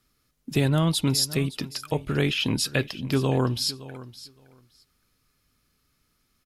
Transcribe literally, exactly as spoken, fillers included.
The announcement stated operations at Delorme's.